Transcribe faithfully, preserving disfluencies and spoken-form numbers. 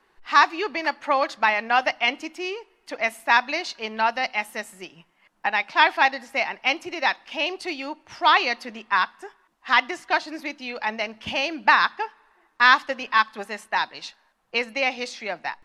Have you been approached by another entity to establish another S S Z? And I clarified it to say an entity that came to you prior to the act, had discussions with you, and then came back after the act was established. Is there a history of that?